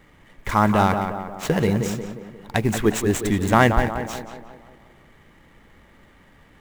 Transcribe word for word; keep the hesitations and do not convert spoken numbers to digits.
Condoc settings, I can switch this to design patterns.